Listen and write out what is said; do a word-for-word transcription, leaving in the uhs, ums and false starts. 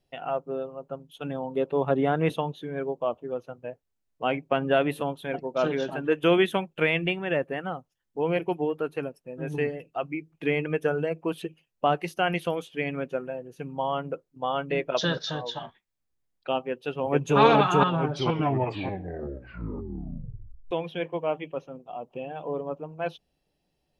आप मतलब सुने होंगे तो हरियाणवी सॉन्ग्स भी मेरे को काफी पसंद है। बाकी पंजाबी सॉन्ग्स मेरे को अच्छा काफी अच्छा। पसंद है, जो भी सॉन्ग ट्रेंडिंग में रहते हैं ना वो मेरे को बहुत अच्छे लगते हैं। जैसे हम्म। अभी ट्रेंड में चल रहे हैं कुछ पाकिस्तानी सॉन्ग्स, ट्रेंड में चल रहे हैं, जैसे मांड, मांड एक अच्छा आपने सुना अच्छा होगा, अच्छा। काफी अच्छा सॉन्ग है। हाँ जोर हाँ हाँ जोर हाँ, सुना हुआ सुना। सॉन्ग्स मेरे को काफी पसंद आते हैं। और मतलब मैं